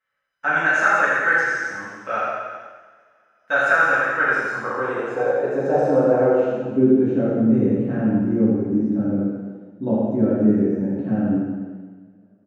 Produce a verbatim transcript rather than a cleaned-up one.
I mean, that sounds like a criticism, but that sounds like a criticism, but really it's a it's a testament to how sh- good the show can be. It can deal with these kind of lofty ideas, and it can